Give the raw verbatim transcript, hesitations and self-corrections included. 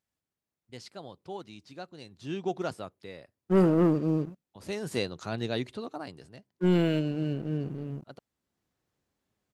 で、しかも当時いち学年じゅうごクラスあって、うんうんうん、もう先生の管理が行き届かないんですね。うんうんうんうん。